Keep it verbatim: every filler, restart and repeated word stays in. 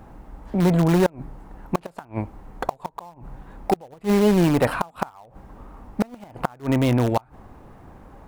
ไม่รู้เรื่องมันจะสั่งเอาข้าวกล้องกูบอกว่าที่นี่ไม่มีมีแต่ข้าวขาวแม่งแหกตาดูในเมนูวะ